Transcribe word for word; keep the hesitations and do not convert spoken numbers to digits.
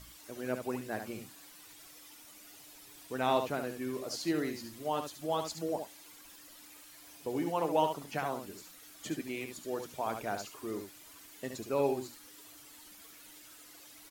and we ended up winning that game. We're now trying to do a series. He wants, wants more. But we want to welcome challenges to the Game Sports Podcast crew and to those